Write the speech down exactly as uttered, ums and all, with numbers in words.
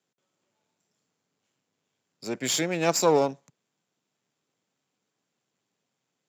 запиши меня в салон